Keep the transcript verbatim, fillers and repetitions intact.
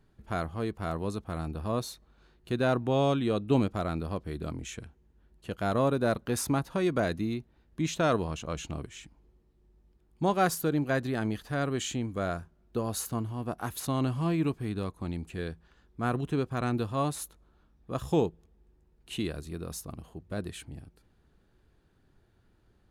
پرهای پرواز پرنده هاست که در بال یا دم پرنده ها پیدا میشه که قراره در قسمت های بعدی بیشتر باهاش آشنا بشیم. ما قصد داریم قدری عمیق‌تر بشیم و داستان‌ها و افسانه‌هایی رو پیدا کنیم که مربوط به پرنده هاست و خب کی از یه داستان خوب بدش میاد؟